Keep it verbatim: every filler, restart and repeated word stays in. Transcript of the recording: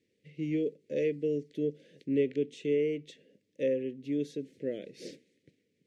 you able to negotiate a reduced price.